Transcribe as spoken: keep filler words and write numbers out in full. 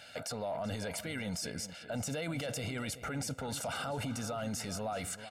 a lot on his experiences, and today we get to hear his principles for how he designs his life